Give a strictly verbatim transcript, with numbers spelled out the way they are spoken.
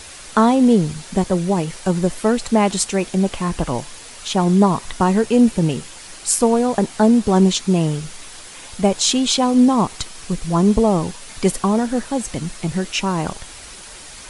I mean that the wife of the first magistrate in the capital shall not by her infamy soil an unblemished name, that she shall not with one blow dishonor her husband and her child.